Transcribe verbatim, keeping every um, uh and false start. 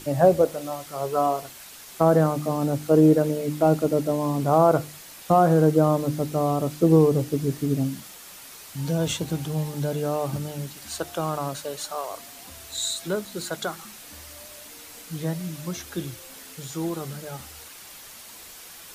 हैबत नाक हज़ार, सारियां कान शरीर में ताकत तवां धार, साहिर जाम सतार सुगो रसग सीरन, दहशत धूम दरिया हमें सटाना से सार। लफ्ज़ सटाना यानी मुश्किल, ज़ोर भरा